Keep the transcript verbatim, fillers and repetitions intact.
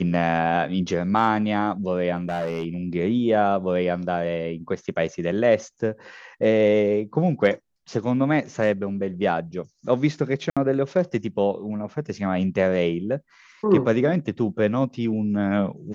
in, uh, in Germania, vorrei andare in Ungheria, vorrei andare in questi paesi dell'est. E comunque, secondo me sarebbe un bel viaggio. Ho visto che c'erano delle offerte, tipo un'offerta si chiama Interrail, mm. che praticamente tu prenoti un,